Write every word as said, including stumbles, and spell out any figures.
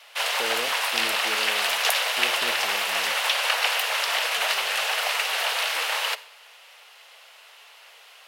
pero si no quiero, si no quiero jugar.